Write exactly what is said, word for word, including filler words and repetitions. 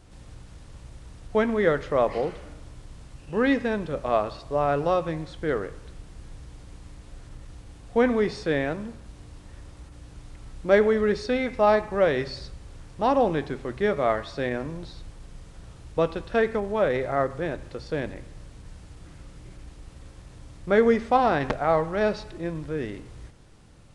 When we are troubled, breathe into us thy loving Spirit. When we sin, may we receive thy grace not only to forgive our sins, but to take away our bent to sinning. May we find our rest in thee,